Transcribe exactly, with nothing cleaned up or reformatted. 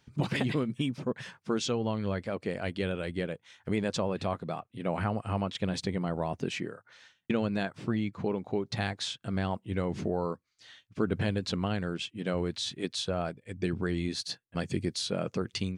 by you and me for, for so long. They're like, okay, I get it. I get it. I mean, that's all they talk about. You know, how, how much can I stick in my Roth this year? You know, in that free quote unquote tax amount, you know, for, for dependents and minors, you know, it's, it's, uh, they raised, I think it's uh, thirteen